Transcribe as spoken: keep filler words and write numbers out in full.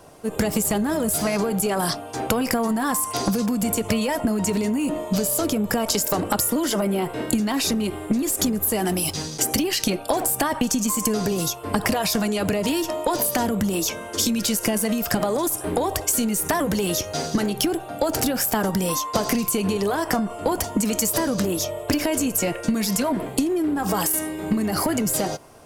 Вы профессионалы своего дела. Только у нас вы будете приятно удивлены высоким качеством обслуживания и нашими низкими ценами. Стрижки от ста пятидесяти рублей, окрашивание бровей от ста рублей, химическая завивка волос от семисот рублей, маникюр от трёхсот рублей, покрытие гель-лаком от девятисот рублей. Приходите, мы ждем именно вас. Мы находимся